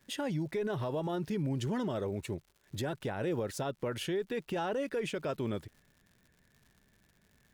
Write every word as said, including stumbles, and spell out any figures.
હંમેશા યુ.કે.ના હવામાનથી મૂંઝવણમાં રહું છું, જ્યાં ક્યારે વરસાદ પડશે તે ક્યારેય કહી શકાતું નથી.